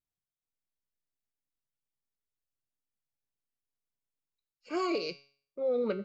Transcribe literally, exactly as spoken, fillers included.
ใช่งงเหมือน